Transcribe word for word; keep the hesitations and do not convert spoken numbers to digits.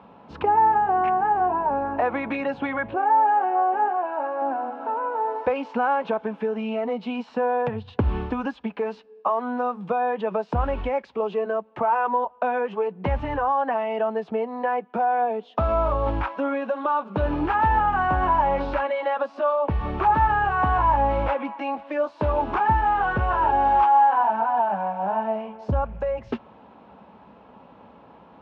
Sky, every beat as we reply. Bassline dropping, feel the energy surge through the speakers, on the verge of a sonic explosion, a primal urge. We're dancing all night on this midnight purge. Oh, the rhythm of the night, shining ever so bright. Everything feels so right. Sub bass,